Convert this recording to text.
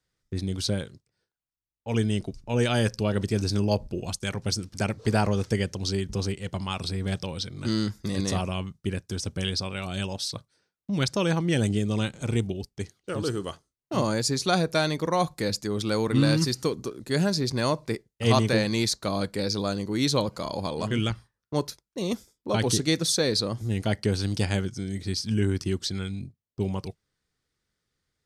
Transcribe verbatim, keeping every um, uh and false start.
Siis niinku se oli, niinku, oli ajettu aika pitkälti sinne loppuun asti ja rupesi, pitää, pitää ruveta tekemään tommosia tosi epämääräisiä vetoja sinne, mm, niin, että niin. saadaan pidettyä sitä pelisarjaa elossa. Mun mielestä oli ihan mielenkiintoinen rebootti. Se oli hyvä. No ja siis lähdetään niinku rohkeasti uusille urille. Mm-hmm. Siis tu, tu, kyllähän siis ne otti Ei hateen niinku... niskaa oikein sellainen niinku isolla kauhalla. Kyllä. Mut niin, lopussa kaikki, kiitos seisoo. Niin, kaikki on se mikä hävitty, siis lyhythiuksinen tummatukka.